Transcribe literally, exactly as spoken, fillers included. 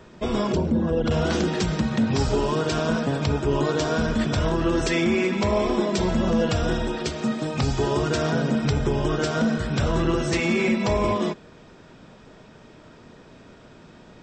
مبارک مبارک مبارک نوروزی ما مبارک مبارک مبارک نوروزی ما